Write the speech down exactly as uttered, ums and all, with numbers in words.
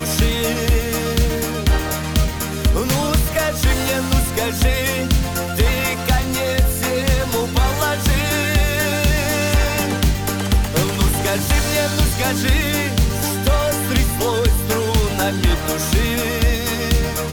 Ну скажи мне, ну скажи, ты конец ему положи. Ну скажи мне, ну скажи, что стряслось струнами души.